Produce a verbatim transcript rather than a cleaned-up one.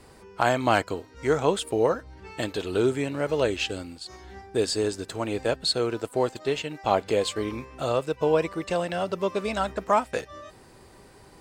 I am Michael, your host for Antediluvian Revelations. This is the twentieth episode of the fourth edition podcast reading of the poetic retelling of the Book of Enoch the Prophet.